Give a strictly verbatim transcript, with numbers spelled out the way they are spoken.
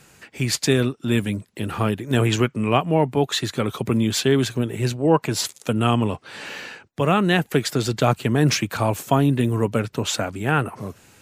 he's still living in hiding. Now, he's written a lot more books. He's got a couple of new series coming. His work is phenomenal. But on Netflix, there's a documentary called Finding Roberto Saviano.